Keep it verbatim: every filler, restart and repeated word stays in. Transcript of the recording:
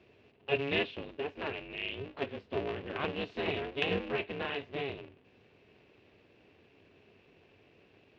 Initials, that's not a name. I just don't want to. I'm just saying, I didn't recognize names.